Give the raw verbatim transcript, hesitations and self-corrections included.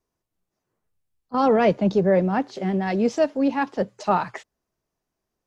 All right, thank you very much. And uh, Yusuf, we have to talk.